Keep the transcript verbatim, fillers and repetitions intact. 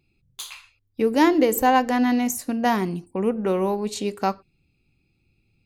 Uganda esalagana ne Sudan ku ludda olw'obukiikakkono.